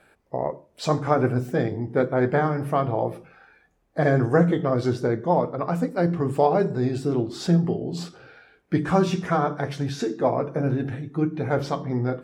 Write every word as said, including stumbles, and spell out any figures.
or some kind of a thing that they bow in front of and recognise as their God. And I think they provide these little symbols because you can't actually see God, and it'd be good to have something that